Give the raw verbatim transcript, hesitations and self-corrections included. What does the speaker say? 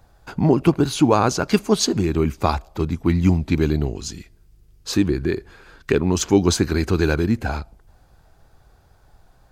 molto persuasa che fosse vero il fatto di quegli unti velenosi. Si vede che era uno sfogo segreto della verità.